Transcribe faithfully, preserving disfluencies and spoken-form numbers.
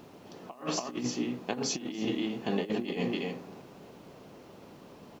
R C, M C E, and A V A.